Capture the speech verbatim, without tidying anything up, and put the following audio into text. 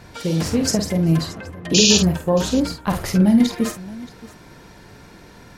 Θέσεις ασθενής. Λίγες νεφώσεις, αυξημένες πίθες.